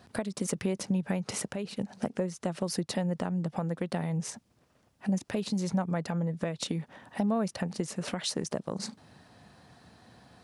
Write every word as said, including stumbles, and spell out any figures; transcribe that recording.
Predators appear to me by anticipation, like those devils who turn the damned upon the gridirons. And as patience is not my dominant virtue, I am always tempted to thrash those devils.